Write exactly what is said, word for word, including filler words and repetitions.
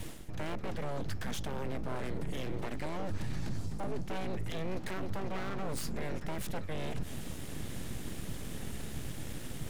Babybrot Kastanienbäume im Thurgau und dann im Kanton Glarus wählt die F D P